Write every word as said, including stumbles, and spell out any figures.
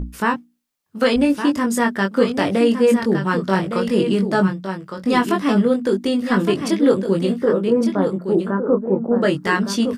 pháp. Vậy nên khi tham gia cá cược tại đây, game thủ hoàn toàn có thể yên tâm. Nhà phát hành luôn tự tin khẳng định chất lượng của những tựa game và dịch vụ cá cược của Cu bảy tám chín